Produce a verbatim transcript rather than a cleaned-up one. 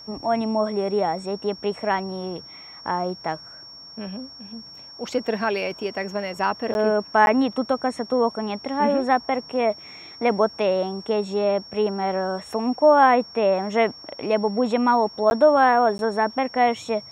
Oni mohli riazať tie prichrani aj tak. Uh-huh, uh-huh. Už ste trhali aj tie tzv. Záperky? Pa ni, tuto kad sa toľko netrhajú uh-huh. záperky, lebo ten, keďže prímer slnko aj ten, že, lebo bude malo plodov a zo záperka ešte